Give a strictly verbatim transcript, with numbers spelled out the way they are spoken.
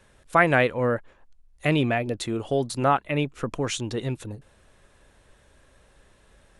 Finite, or any magnitude, holds not any proportion to infinite.